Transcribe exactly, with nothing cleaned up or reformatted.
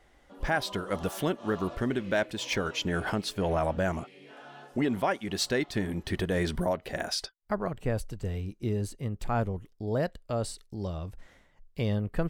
pastor of the Flint River Primitive Baptist Church near Huntsville, Alabama. We invite you to stay tuned to today's broadcast. Our broadcast today is entitled Let Us Love and comes